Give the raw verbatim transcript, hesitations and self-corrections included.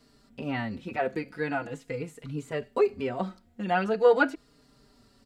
And he got a big grin on his face and he said, oatmeal. And I was like, well, what's